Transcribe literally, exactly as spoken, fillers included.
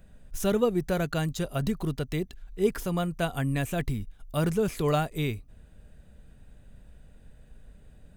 सर्व वितरकांच्या अधिकृततेत एकसमानता आणण्यासाठी अर्ज सोळा ए.